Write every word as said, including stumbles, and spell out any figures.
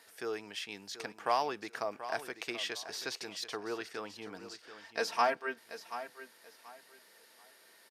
feeling machines can probably become efficacious assistants to really feeling humans as hybrid as hybrid as hybrid